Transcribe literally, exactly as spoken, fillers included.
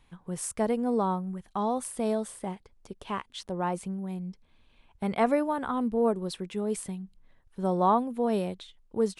was scudding along with all sails set to catch the rising wind, and everyone on board was rejoicing, for the long voyage was